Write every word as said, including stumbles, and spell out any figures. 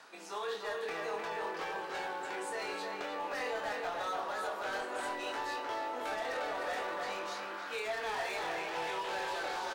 Hoje, dia trinta e um de outubro de dois mil e dezesseis, o melhor da cavalo faz a frase seguinte: o velho provérbio diz que é na areia que o